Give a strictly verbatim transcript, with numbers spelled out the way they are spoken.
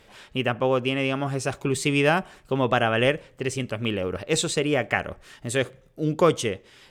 Ni tampoco tiene, digamos, esa exclusividad como para valer trescientos mil euros. Eso sería caro. Entonces, un coche